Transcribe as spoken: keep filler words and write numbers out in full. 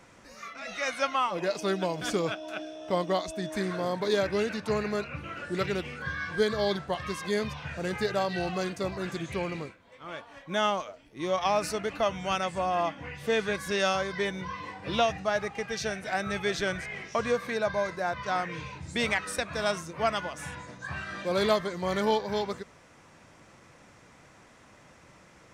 I get my mom, so congrats to the team, man. But yeah, going into the tournament, we're looking to win all the practice games and then take that momentum into the tournament. All right. Now, you also become one of our favorites here. You've been loved by the Kittitians and Nevisians. How do you feel about that, um, being accepted as one of us? Well, I love it, man. I hope, hope I can